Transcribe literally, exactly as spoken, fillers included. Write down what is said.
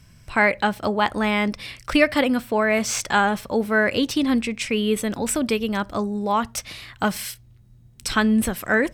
part of a wetland, clear-cutting a forest of over eighteen hundred trees, and also digging up a lot of tons of earth